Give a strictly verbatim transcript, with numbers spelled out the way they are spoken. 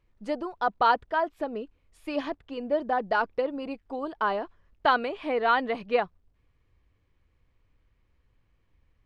ਜਦੋਂ ਅਪਾਤਕਾਲ ਸਮੇਂ ਸਿਹਤ ਕੇਂਦਰ ਦਾ ਡਾਕਟਰ ਮੇਰੇ ਕੋਲ ਆਇਆ ਤਾਂ ਮੈਂ ਹੈਰਾਨ ਰਹਿ ਗਿਆ।